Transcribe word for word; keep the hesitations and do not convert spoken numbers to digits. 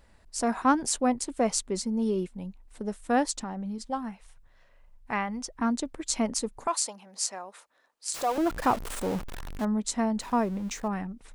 So Hans went to vespers in the evening for the first time in his life, and, under pretence of crossing himself, stole a cupful and returned home in triumph.